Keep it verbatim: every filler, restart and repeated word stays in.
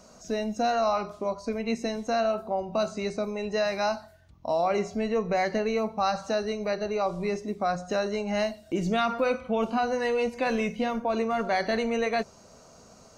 Sensor और proximity sensor और compass ये सब मिल जाएगा। और इसमें जो बैटरी है fast charging battery, obviously fast charging है। इसमें आपको एक four thousand M A H का लिथियम पॉलीमर बैटरी मिलेगा।